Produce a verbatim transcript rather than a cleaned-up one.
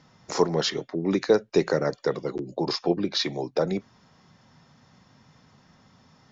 La informació pública té caràcter de concurs públic simultani per a tothom.